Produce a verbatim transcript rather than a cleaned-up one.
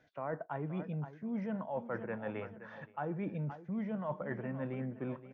start I V infusion of adrenaline. I V infusion of adrenaline will